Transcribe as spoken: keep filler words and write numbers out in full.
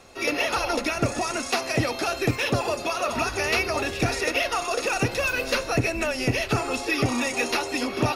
I don't got no partner, suck at your cousins. I'm a baller blocker, ain't no discussion. I'm a cutter, cutter just like an onion. I don't see you niggas, I see you block.